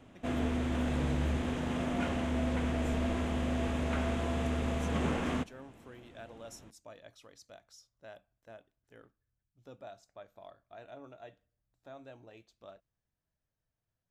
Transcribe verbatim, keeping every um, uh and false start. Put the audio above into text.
Germ-Free Adolescence by X-Ray Specs. That that they're the best by far. I I don't know. I found them late, but